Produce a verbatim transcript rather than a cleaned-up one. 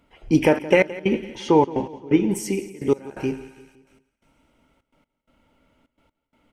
I cartelli sono corinzi e dorati.